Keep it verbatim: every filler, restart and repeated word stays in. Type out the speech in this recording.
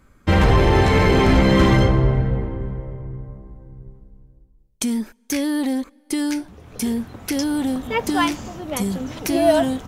That's why I'm reacting.